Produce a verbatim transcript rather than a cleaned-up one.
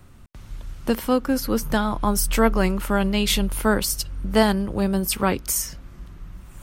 The focus was now on struggling for a nation first, then women's rights.